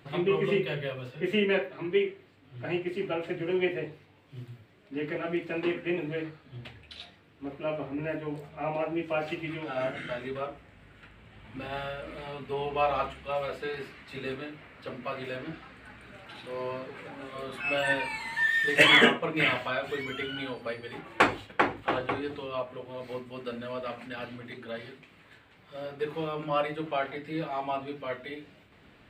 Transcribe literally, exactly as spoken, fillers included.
हम भी किसी क्या क्या बस किसी में हम भी कहीं किसी दल से जुड़े हुए थे, लेकिन अभी चंद एक दिन हुए मतलब हमने जो आम आदमी पार्टी की जो पहली बार मैं दो बार आ चुका वैसे जिले में, चंपा जिले में, तो उसमें लेकिन यहाँ पर नहीं आ पाया, कोई मीटिंग नहीं हो पाई मेरी आज हुई है। तो आप लोगों का बहुत बहुत धन्यवाद, आपने आज मीटिंग कराई है। देखो हमारी जो पार्टी थी आम आदमी पार्टी,